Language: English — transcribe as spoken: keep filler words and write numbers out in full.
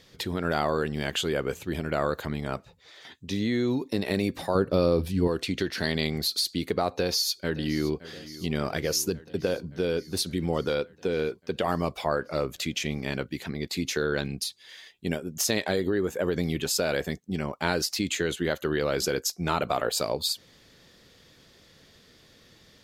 two hundred hour, and you actually have a three hundred hour coming up. Do you, in any part of your teacher trainings, speak about this, or do you, you know, I guess the the the this would be more the the the Dharma part of teaching and of becoming a teacher. And you know, saying, I agree with everything you just said. I think, you know, as teachers, we have to realize that it's not about ourselves.